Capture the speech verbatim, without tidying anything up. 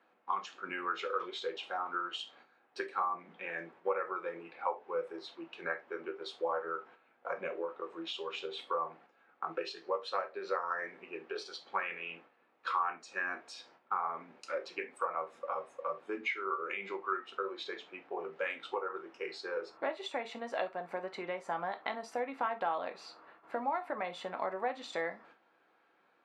entrepreneurs or early stage founders to come, and whatever they need help with is we connect them to this wider uh, network of resources from um, basic website design, again, business planning, content, um, uh, to get in front of, of, of venture or angel groups, early stage people, banks, whatever the case is. Registration is open for the two-day summit and is thirty-five dollars. For more information or to register,